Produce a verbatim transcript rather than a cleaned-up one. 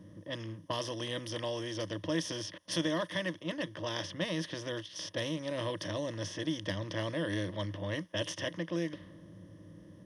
and mausoleums and all of these other places. So they are kind of in a glass maze because they're staying in a hotel in the city downtown area at one point. That's technically a